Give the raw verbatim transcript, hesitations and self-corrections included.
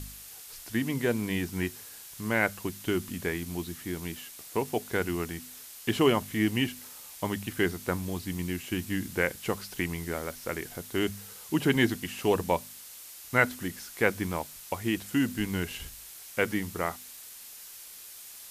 streamingen nézni, mert hogy több idei mozifilm is fel fog kerülni, és olyan film is, ami kifejezetten mozi minőségű, de csak streamingen lesz elérhető. Úgyhogy nézzük is sorba. Netflix, keddi nap, a hét főbűnös, Edinburgh.